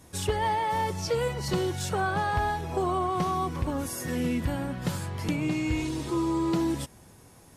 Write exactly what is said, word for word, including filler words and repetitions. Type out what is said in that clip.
却禁止穿过破碎的屏。